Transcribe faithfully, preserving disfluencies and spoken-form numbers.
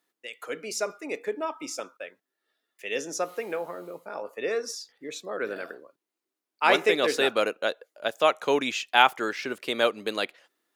It could be something. It could not be something. If it isn't something, no harm, no foul. If it is, you're smarter yeah. than everyone. One I thing I'll say not. about it, I, I thought Cody sh- after should have came out and been like,